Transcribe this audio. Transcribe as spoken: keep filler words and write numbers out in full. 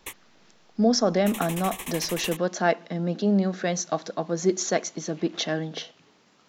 most of them are not the sociable type and making new friends of the opposite sex is a big challenge